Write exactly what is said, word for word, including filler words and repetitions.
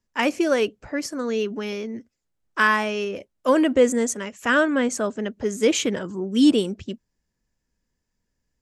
I feel like personally when I owned a business and I found myself in a position of leading people